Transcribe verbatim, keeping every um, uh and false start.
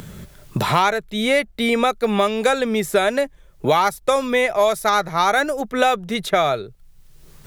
भारतीय टीमक मंगल मिशन वास्तवमे असाधारण उपलब्धि छल।